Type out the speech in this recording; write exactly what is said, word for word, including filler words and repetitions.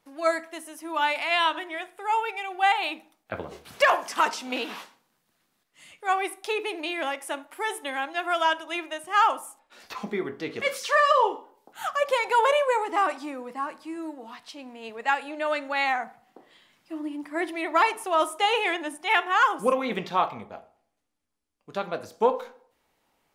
work, this is who I am, and you're throwing it away. Evelyn. Don't touch me. You're always keeping me here like some prisoner. I'm never allowed to leave this house. Don't be ridiculous. It's true. I can't go anywhere without you, without you watching me, without you knowing where. You only encourage me to write, so I'll stay here in this damn house. What are we even talking about? We're talking about this book?